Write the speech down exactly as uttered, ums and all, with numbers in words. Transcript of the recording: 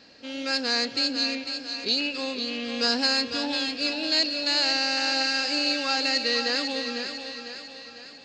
أمهاتهم إن أمهاتهم إلا اللائي ولدنهم